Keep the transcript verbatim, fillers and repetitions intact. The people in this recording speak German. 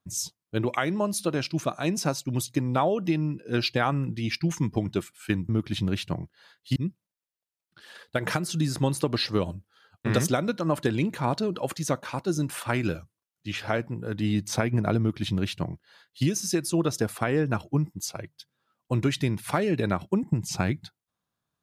Wenn du ein Monster der Stufe eins hast, du musst genau den äh, Sternen die Stufenpunkte finden, möglichen Richtungen. Hier, dann kannst du dieses Monster beschwören. Und mhm. das landet dann auf der Linkkarte und auf dieser Karte sind Pfeile. Die halten, die zeigen in alle möglichen Richtungen. Hier ist es jetzt so, dass der Pfeil nach unten zeigt. Und durch den Pfeil, der nach unten zeigt,